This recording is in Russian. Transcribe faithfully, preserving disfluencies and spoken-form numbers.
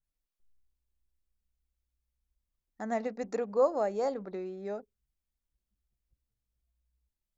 Она любит другого, а я люблю ее.